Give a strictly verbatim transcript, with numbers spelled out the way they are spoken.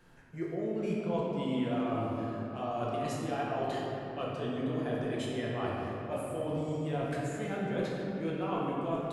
You only got the um, uh, the S D I out, but uh, you don't have the H D M I. But for the uh, three hundred, you now you got